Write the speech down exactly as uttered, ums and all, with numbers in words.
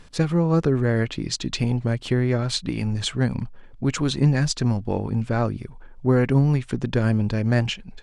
Several other rarities detained my curiosity in this room, which was inestimable in value, were it only for the diamond I mentioned.